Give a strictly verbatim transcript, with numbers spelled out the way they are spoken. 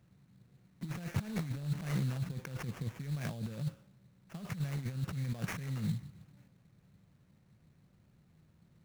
If I can't even find enough workers to fulfill my order, how can I even think about training?